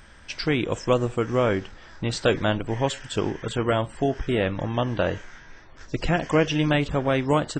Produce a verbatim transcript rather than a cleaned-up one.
Street off Rutherford Road near Stoke Mandeville Hospital at around four p m on Monday. The cat gradually made her way right to